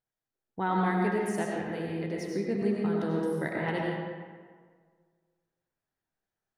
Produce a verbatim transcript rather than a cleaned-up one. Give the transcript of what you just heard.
While marketed separately, it is frequently bundled for added